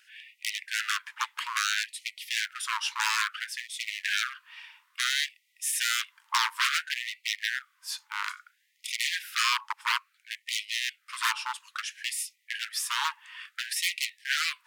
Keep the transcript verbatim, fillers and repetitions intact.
il donne un peu de courage, tu qui fait un peu son chemin, après c'est aussi leader. Et c'est en volant que les leaders travaillent fort pour pouvoir me payer plusieurs choses pour que je puisse réussir, mais aussi les leaders